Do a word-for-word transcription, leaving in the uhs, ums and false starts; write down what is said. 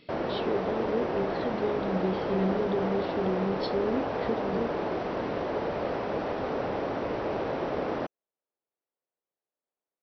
Monsieur Barreau est très bien guidé. C'est l'amour de Monsieur de Montigny, je trouve.